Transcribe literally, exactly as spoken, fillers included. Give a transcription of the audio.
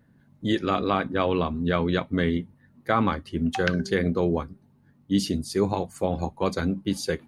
熱辣辣又腍又入味，加埋甜醬正到暈，以前小學放學嗰陣必食